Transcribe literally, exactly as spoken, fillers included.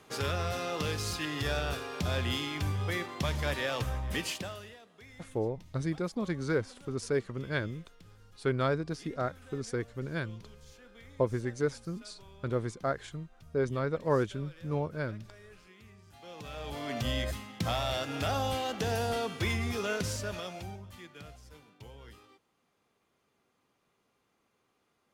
Казалось, я Олимпы покорял, мечтал я быть. Therefore, as he does not exist for the sake of an end, so neither does he act for the sake of an end. Of his existence and of his action there is neither origin nor end.